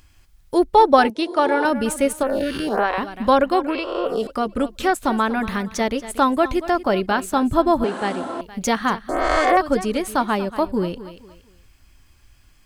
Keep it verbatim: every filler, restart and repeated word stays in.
ଉପବର୍ଗୀକରଣ ବିଶେଷଣଟି ଦ୍ୱାରା ବର୍ଗଗୁଡ଼ିକୁ ଏକ ବୃକ୍ଷ ସମାନ ଢାଞ୍ଚାରେ ସଂଗଠିତ କରିବା ସମ୍ଭବ ହୋଇପାରେ, ଯାହା ଖୋଜାଖୋଜିରେ ସହାୟକ ହୁଏ ।